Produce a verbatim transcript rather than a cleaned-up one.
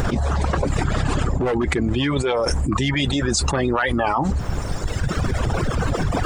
where we can view the D V D that's playing right now.